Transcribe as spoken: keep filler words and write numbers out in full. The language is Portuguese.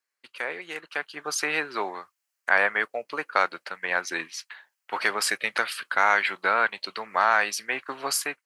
e quer e ele quer que você resolva. Aí é meio complicado também às vezes, porque você tenta ficar ajudando e tudo mais, e meio que você